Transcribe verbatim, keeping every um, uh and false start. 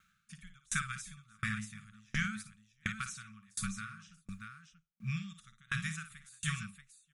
C'est une observation de réalité religieuse, et pas seulement les sondages, montre que la désaffection